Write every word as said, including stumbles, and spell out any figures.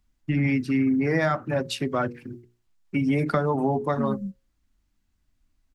जी जी, ये आपने अच्छी बात की कि ये करो वो करो। हम्म।